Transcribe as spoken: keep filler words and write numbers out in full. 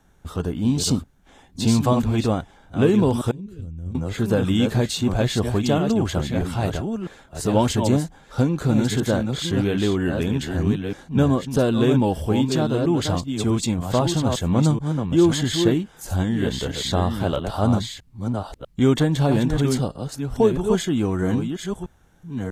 和的音信，警方推断雷某很可能是在离开棋牌室回家路上遇害的，死亡时间很可能是在十月六日凌晨。那么在雷某回家的路上究竟发生了什么呢？又是谁残忍地杀害了他呢？有侦查员推测，会不会是有人